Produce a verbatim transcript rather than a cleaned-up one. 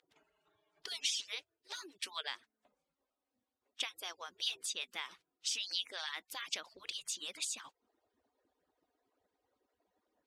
顿时愣住了。站在我面前的是一个扎着蝴蝶结的小